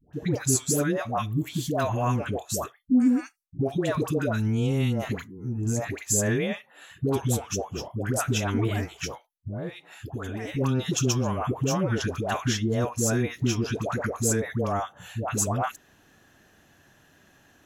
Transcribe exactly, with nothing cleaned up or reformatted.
aby sa sústredil a vychytal hlavné postavy. Mm-hmm. Pokiaľ to teda nie je nejak, z nejakej série, ktorú som už počul, tak začínam jedničkou. Pokiaľ je to niečo, čo mám napočúvané, že je to ďalší diel série, či už je to taká série, ktorá nazvaná